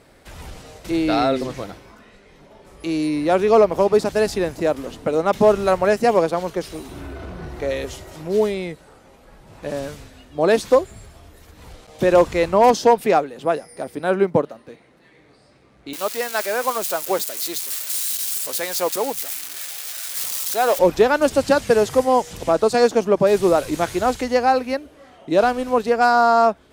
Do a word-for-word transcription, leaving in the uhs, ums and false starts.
Y, tal como suena. Y ya os digo, lo mejor que podéis hacer es silenciarlos. Perdona por la molestia, porque sabemos que es, que es muy eh, molesto, pero que no son fiables, vaya, que al final es lo importante. Y no tienen nada que ver con nuestra encuesta, insisto. Por si alguien se lo pregunta. Claro, os llega nuestro chat, pero es como, para todos aquellos que os lo podéis dudar, imaginaos que llega alguien y ahora mismo os llega